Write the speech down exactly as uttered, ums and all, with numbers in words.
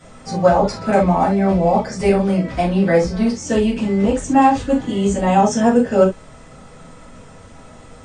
as well to put them on your wall because they don't leave any residue. So you can mix match with ease, and I also have a code